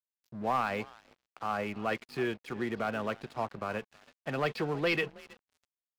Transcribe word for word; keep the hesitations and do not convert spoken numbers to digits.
why I like to, to read about it, I like to talk about it, and I like to relate it